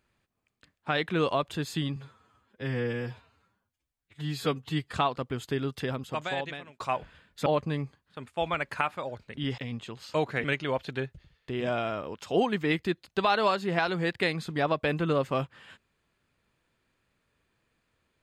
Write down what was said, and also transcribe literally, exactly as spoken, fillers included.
har ikke levet op til sin... Øh, ligesom de krav, der blev stillet til ham som formand. Og hvad er det for nogle krav? Som ordning. Som formand af kaffeordning? I Angels. Okay, men ikke leve op til det? Det er utrolig vigtigt. Det var det jo også i Herlev Headgang, som jeg var bandeleder for.